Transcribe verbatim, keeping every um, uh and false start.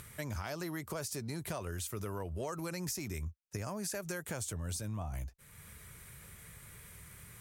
Highly requested new colors for their award-winning seating, they always have their customers in mind.